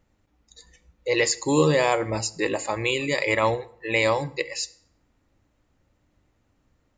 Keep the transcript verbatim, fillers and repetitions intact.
El escudo de armas de la familia era un león de espada.